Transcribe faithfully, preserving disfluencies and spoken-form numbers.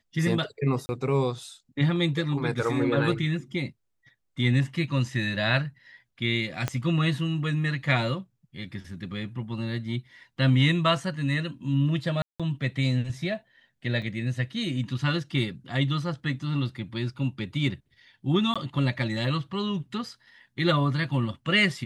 Sin Siento embargo, que nosotros déjame interrumpirte. cometieron Sin muy bien embargo, ahí. tienes que, tienes que considerar que así como es un buen mercado, el que se te puede proponer allí, también vas a tener mucha más competencia que la que tienes aquí. Y tú sabes que hay dos aspectos en los que puedes competir. Uno, con la calidad de los productos y la otra con los precios.